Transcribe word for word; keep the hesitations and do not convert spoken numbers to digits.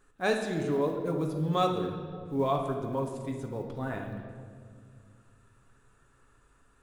As usual, it was Mother who offered the most feasible plan.